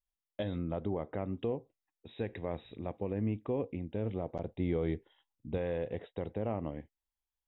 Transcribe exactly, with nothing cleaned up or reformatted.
En la dua kanto sekvas la polemiko inter la partioj de eksterteranoj.